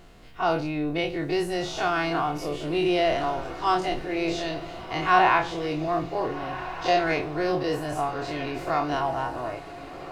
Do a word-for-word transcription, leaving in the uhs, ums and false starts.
how do you make your business shine on social media and all of the content creation, and how to actually, more importantly, generate real business opportunity from all that noise.